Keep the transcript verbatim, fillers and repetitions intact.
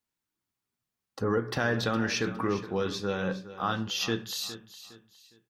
The Riptide's ownership group was the Anschutz.